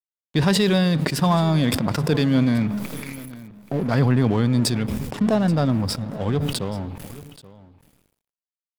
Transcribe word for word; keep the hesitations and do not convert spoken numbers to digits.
사실은 그 상황에 이렇게 맞닥뜨리면은 어, 나의 권리가 뭐였는지를 판단한다는 것은 어렵죠.